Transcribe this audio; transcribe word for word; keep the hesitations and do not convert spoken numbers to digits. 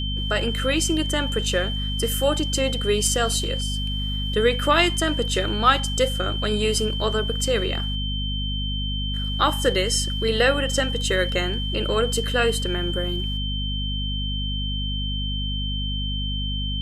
by increasing the temperature to forty-two degrees Celsius. The required temperature might differ when using other bacteria. After this, we lower the temperature again in order to close the membrane.